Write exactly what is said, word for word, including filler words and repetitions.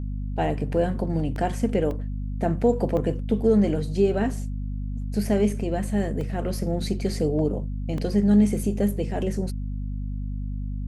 para que puedan comunicarse, pero tampoco, porque tú donde los llevas, tú sabes que vas a dejarlos en un sitio seguro. Entonces no necesitas dejarles un